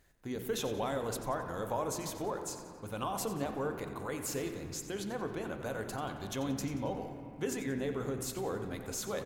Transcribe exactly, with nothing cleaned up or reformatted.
The official wireless partner of Odyssey Sports. With an awesome network and great savings, there's never been a better time to join T-Mobile. Visit your neighborhood store to make the switch.